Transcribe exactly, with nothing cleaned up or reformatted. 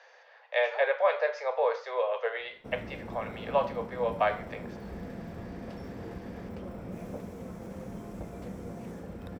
And at that point in time, Singapore is still a very active economy. A lot of people, people are buying things.